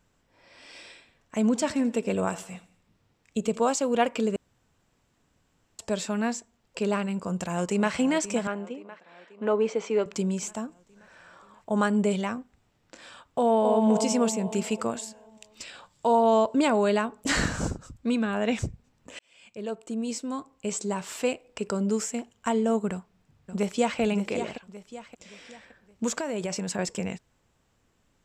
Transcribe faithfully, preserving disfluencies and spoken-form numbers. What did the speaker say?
Hay mucha gente que lo hace y te puedo asegurar que le las personas que la han encontrado. ¿Te imaginas que Gandhi no hubiese sido optimista? O Mandela, o oh. muchísimos científicos, o mi abuela, mi madre. El optimismo es la fe que conduce al logro, decía Helen Keller. Busca de ella si no sabes quién es.